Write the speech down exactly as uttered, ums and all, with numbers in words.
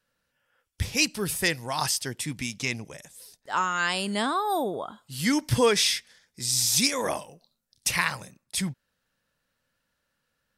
paper-thin roster to begin with. I know. You push zero talent to